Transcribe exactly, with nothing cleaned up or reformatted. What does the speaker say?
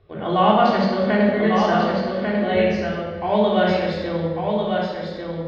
When a lot of us are still trying to figure this out, like, all of us are still all of us are still